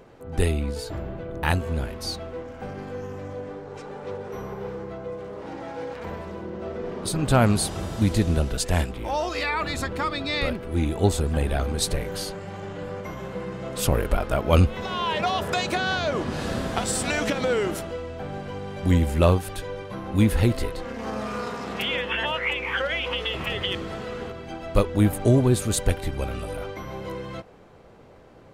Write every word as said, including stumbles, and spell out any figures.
days and nights. Sometimes we didn't understand you. All the Audis are coming in! But we also made our mistakes. Sorry about that one. Line, off they go! A snooker move! We've loved, we've hated. He is fucking crazy, this idiot! But we've always respected one another.